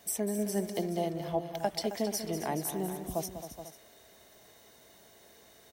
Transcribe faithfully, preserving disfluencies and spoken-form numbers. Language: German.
sind in den Hauptartikeln zu den einzelnen Prospekten